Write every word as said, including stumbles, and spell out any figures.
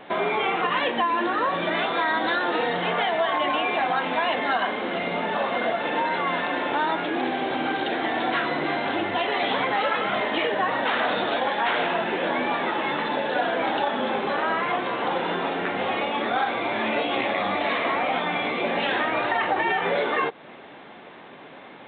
Hi, Donald. Hi, Donald. You might want to meet you a long time, huh? Um, you excited to eat, right? You can talk to me.